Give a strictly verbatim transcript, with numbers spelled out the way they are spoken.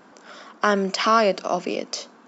I'm tired of it.